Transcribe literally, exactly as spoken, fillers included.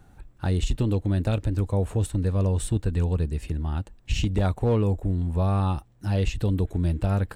A ieșit un documentar pentru că au fost undeva la o sută de ore de filmat și de acolo cumva a ieșit un documentar